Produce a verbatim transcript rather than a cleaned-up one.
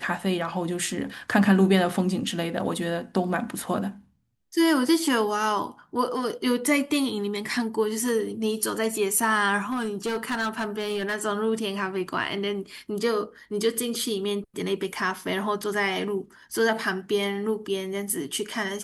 咖啡，然后就是看看路边的风景之类的，我觉得都蛮不错的。对，我就觉得哇哦，我我有在电影里面看过，就是你走在街上啊然后你就看到旁边有那种露天咖啡馆，and then 你就你就进去里面点了一杯咖啡，然后坐在路坐在旁边路边这样子去看